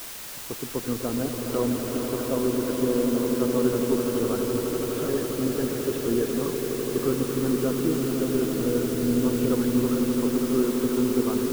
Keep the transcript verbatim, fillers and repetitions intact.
po prostu powiązane, to powstały takie datory do dwóch skrzyżowań. Nie będzie też to jedno, tylko do sygnalizacji, żeby no, kierować ruchem w sposób synchronizowany.